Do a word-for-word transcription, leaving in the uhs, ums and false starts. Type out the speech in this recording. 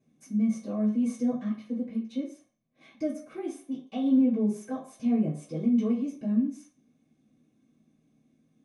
Miss Dorothy still act for the pictures? Does Chris, the amiable Scots terrier, still enjoy his bones?